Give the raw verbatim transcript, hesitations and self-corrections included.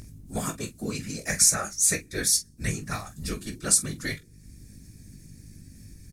वहां पे कोई भी ऐसा सेक्टर्स नहीं था जो कि प्लस में ट्रेड